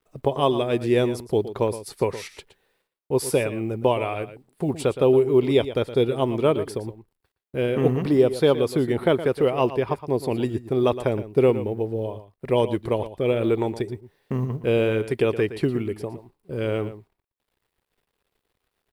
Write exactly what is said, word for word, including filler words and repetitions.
på alla I G N:s podcasts först. Och sen bara fortsätta och, och leta efter andra liksom. Eh, och mm. blev så jävla sugen själv. För jag tror jag alltid haft någon sån liten latent dröm om att vara radiopratare eller någonting. Mm. Eh, tycker att det är kul liksom. Eh,